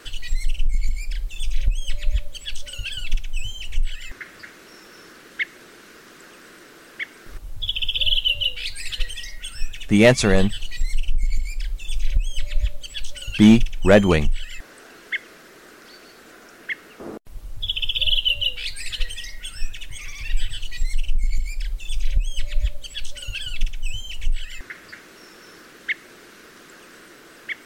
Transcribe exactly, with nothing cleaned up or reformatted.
The answer in B. Redwing.